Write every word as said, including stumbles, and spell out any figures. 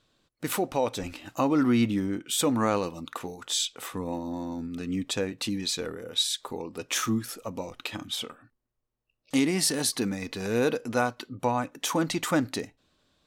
Before parting, I will read you some relevant quotes from the new T V series called The Truth About Cancer. It is estimated that by twenty twenty,